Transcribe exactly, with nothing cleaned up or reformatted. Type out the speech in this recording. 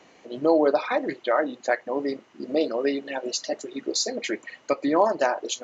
and you know where the hydrogens are. You in fact know they, you may know they even have this tetrahedral symmetry. But beyond that, there's